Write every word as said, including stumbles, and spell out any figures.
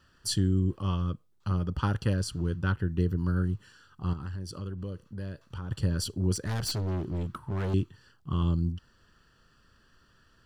to uh, uh, the podcast with Doctor David Murray, uh, his other book. That podcast was absolutely great. Um,